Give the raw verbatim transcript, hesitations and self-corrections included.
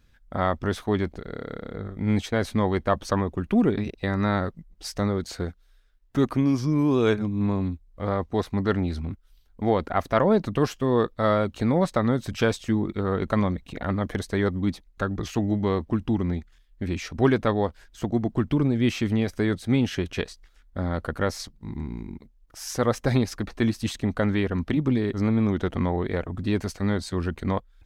а, происходит, а, начинается новый этап самой культуры, и она становится так называемым а, постмодернизмом. Вот. А второе — это то, что а, кино становится частью а, экономики. Оно перестает быть как бы сугубо культурной вещью. Более того, сугубо культурной вещи в ней остается меньшая часть. А, как раз срастание с капиталистическим конвейером прибыли знаменует эту новую эру, где это становится уже кино